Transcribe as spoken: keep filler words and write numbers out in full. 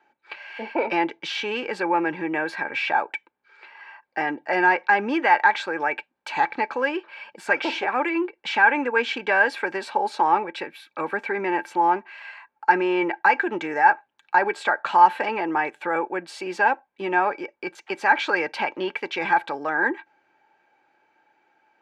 And she is a woman who knows how to shout. And and I, I mean that actually like technically. It's like shouting, shouting the way she does for this whole song, which is over three minutes long. I mean, I couldn't do that. I would start coughing and my throat would seize up. You know, it's it's actually a technique that you have to learn.